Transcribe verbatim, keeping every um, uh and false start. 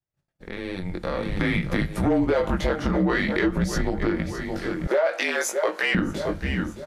And uh, they, they throw that protection away every single day. That is a beard.